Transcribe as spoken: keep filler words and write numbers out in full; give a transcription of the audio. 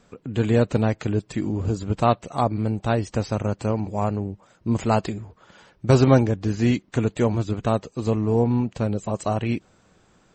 ድልየትና ክልቲኡ ህዝብታት ኣብ ምንታይ ዝተሰረተ ምዃኑ ምፍላጥ እዩ በዚ መንገዲ እዚ ክልቲኦም ህዝብታት ዘለዎም ተነጻጻሪ